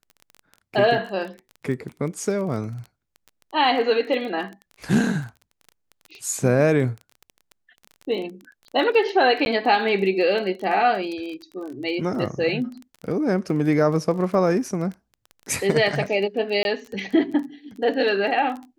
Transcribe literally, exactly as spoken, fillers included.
Que que, Aham. que que aconteceu, mano? Ah, resolvi terminar. Sério? Sim. Lembra que eu te falei que a gente já tava meio brigando e tal, e, tipo, meio Não, estressante? eu lembro, tu me ligava só pra falar isso, né? Pois é, só que aí dessa vez. Dessa vez é real.